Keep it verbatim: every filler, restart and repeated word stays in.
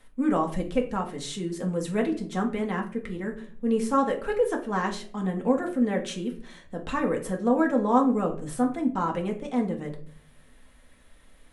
Rudolph had kicked off his shoes and was ready to jump in after Peter when he saw that, quick as a flash, on an order from their chief, the pirates had lowered a long rope with something bobbing at the end of it.